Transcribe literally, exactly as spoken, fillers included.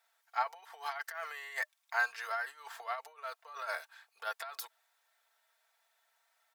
Aboƒo hakami Andrew Ayufo abolekpɔ le gbetadu